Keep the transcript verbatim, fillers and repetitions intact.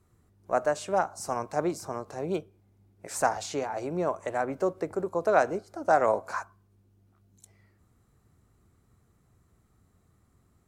私はその度その度ふさわしい歩みを選び取ってくることができただろうか。